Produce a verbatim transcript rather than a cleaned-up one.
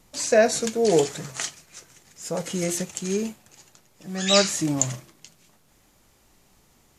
Sucesso do outro. Só que esse aqui é menorzinho, ó.